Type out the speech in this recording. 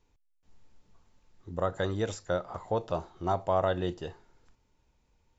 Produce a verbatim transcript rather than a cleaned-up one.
браконьерская охота на паралете